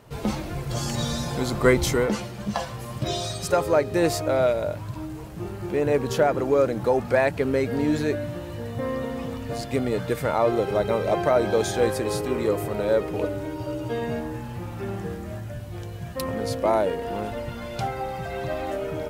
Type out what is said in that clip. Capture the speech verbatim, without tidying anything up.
It was a great trip. Stuff like this, uh, being able to travel the world and go back and make music, just give me a different outlook. Like, I'll, I'll probably go straight to the studio from the airport. I'm inspired, man.